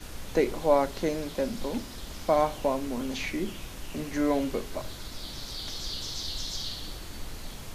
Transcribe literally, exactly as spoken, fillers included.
Teck Hua Keng Temple, Fa Hua Monastery, and Jurong Bird Park.